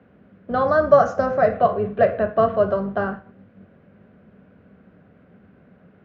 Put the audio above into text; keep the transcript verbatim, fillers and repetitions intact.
Norman bought Stir Fried Pork with Black Pepper for Donta